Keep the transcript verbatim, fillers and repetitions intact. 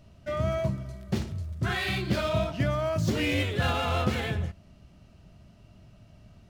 Bring your, your sweet loving.